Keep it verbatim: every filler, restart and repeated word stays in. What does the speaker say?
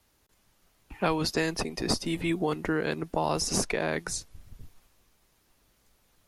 I was dancing to Stevie Wonder and Boz Scaggs.